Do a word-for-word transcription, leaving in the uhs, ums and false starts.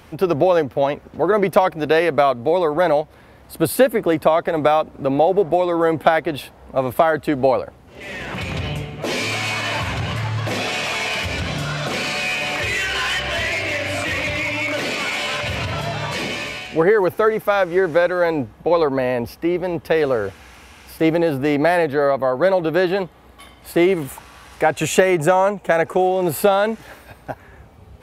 To the boiling point, we're going to be talking today about boiler rental, specifically talking about the mobile boiler room package of a fire tube boiler. We're here with thirty-five year veteran boiler man Stephen Taylor. Stephen is the manager of our rental division. Steve, got your shades on, kind of cool in the sun.